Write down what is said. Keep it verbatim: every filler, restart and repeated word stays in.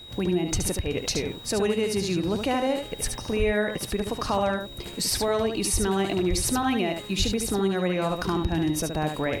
when you anticipate it to. So what it is is you look at it, it's clear, it's beautiful color, you swirl it, you smell it, and when you're smelling it, you should be smelling already all the components of that grape.